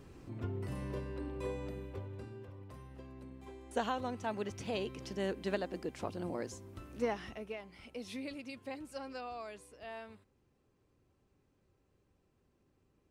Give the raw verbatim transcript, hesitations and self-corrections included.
So how long time would it take to de develop a good trot on a horse? Yeah, again, it really depends on the horse. Um,